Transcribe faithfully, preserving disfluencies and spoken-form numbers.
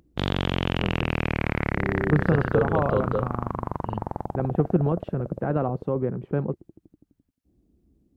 بص انا اختيار الصراحه المطاط ده. لما لما شفت الماتش انا كنت قاعد على اعصابي، انا مش فاهم اصلا.